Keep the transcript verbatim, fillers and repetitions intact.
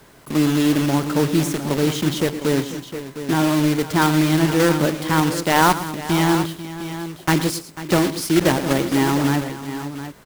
We need a more cohesive relationship with not only the town manager, but town staff, and I just don't see that right now, and I've